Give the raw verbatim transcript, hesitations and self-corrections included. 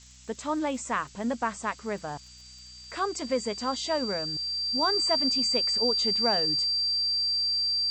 the Tonlé Sap and the Bassac River. Come to visit our showroom, one seventy-six Orchard Road.